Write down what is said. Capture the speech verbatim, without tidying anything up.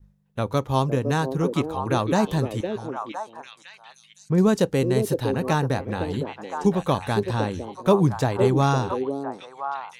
เราก็พร้อมเดินหน้าธุรกิจของเราได้ทันทีไม่ว่าจะเป็นในสถานการณ์แบบไหนผู้ประกอบการไทยก็อุ่นใจได้ว่า